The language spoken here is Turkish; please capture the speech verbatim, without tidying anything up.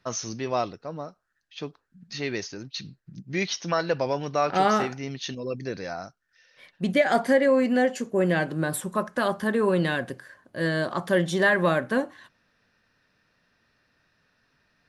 Cansız bir varlık ama çok şey besliyorum. Ç- Büyük ihtimalle babamı daha çok Aa, sevdiğim için olabilir ya. bir de Atari oyunları çok oynardım ben. Sokakta Atari oynardık. Ee, Atariciler vardı.